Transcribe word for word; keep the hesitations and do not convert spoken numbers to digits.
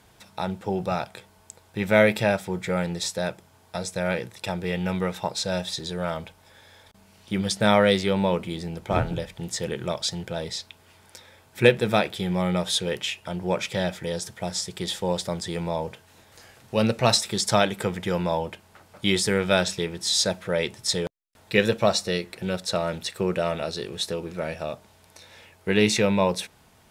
and pull back. Be very careful during this step, as there can be a number of hot surfaces around. You must now raise your mould using the Platinum lift until it locks in place. Flip the vacuum on and off switch and watch carefully as the plastic is forced onto your mould. When the plastic has tightly covered your mould, use the reverse lever to separate the two. Give the plastic enough time to cool down, as it will still be very hot. Release your mould